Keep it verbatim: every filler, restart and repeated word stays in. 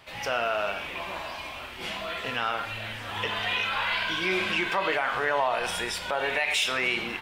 It's, uh, you know, it, you, you probably don't realise this, but it actually